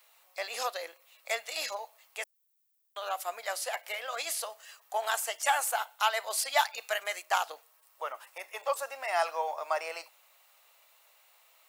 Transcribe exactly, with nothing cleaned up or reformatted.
el hijo de él, él dijo que de la familia, o sea que él lo hizo con acechanza, alevosía y premeditado. Bueno, entonces dime algo, Marieli.